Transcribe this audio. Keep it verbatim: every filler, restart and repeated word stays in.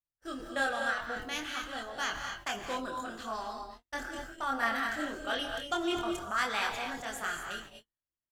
คือเดินลงมาปุ๊บแม่ทักเลยว่าแบบแต่งตัวเหมือนคนท้องแต่คือตอนนั้นนะคะคือหนูก็รีบต้องรีบออกจากบ้านแล้วเพราะมันจะสาย